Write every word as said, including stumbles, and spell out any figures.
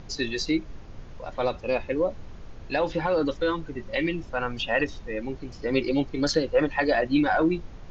جيسي وقفلها بطريقه حلوه. لو في حاجه اضافيه ممكن تتعمل فانا مش عارف ممكن تتعمل ايه. ممكن مثلا يتعمل حاجه قديمه قوي